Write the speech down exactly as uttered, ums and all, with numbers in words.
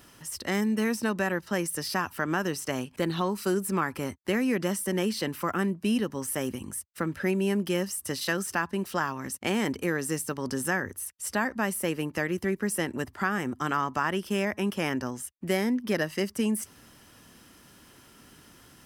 And there's no better place to shop for Mother's Day than Whole Foods Market. They're your destination for unbeatable savings. From premium gifts to show-stopping flowers and irresistible desserts. Start by saving thirty-three percent with Prime on all body care and candles. Then get a fifteen...